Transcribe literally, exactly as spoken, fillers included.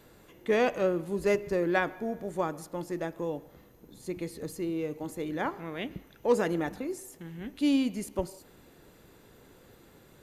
que euh, vous êtes là pour pouvoir dispenser d'accord ces, ces conseils-là oui. aux animatrices mm-hmm. qui dispensent